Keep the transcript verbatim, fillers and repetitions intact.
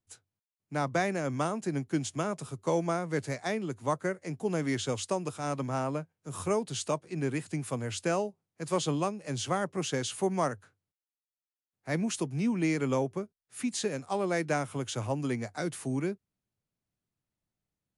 Na bijna een maand in een kunstmatige coma werd hij eindelijk wakker en kon hij weer zelfstandig ademhalen, een grote stap in de richting van herstel. Het was een lang en zwaar proces voor Mark. Hij moest opnieuw leren lopen, fietsen en allerlei dagelijkse handelingen uitvoeren.